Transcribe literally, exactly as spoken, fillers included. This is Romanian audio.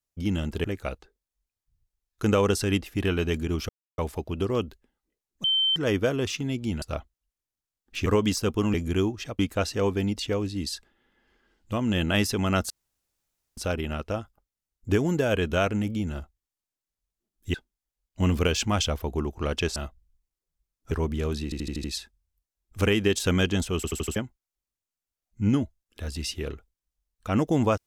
ghină întrelecat. Când au răsărit firele de grâu și au făcut rod, la iveală și neghină asta. Și robii stăpânului grâu și apoi casei au venit și au zis: Doamne, n-ai semănat țarina ta? De unde are dar neghină? Un vrășmaș a făcut lucrul acesta. Robii au zis: Vrei deci să mergem să o susținem? Nu, le-a zis el, ca nu cumva